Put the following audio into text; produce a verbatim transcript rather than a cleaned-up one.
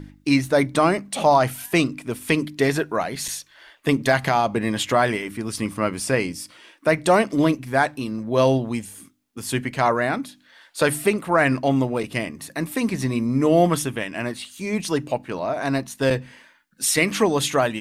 is they don't tie Finke, the Finke Desert Race, think Dakar, but in Australia, if you're listening from overseas, they don't link that in well with the Supercar round. So Finke ran on the weekend, and Finke is an enormous event, and it's hugely popular, and it's the Central Australia